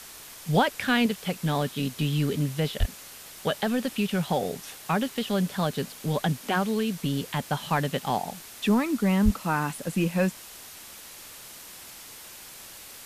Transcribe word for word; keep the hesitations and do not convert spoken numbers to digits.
What kind of technology do you envision? Whatever the future holds, artificial intelligence will undoubtedly be at the heart of it all. Join Graham Class as he hosts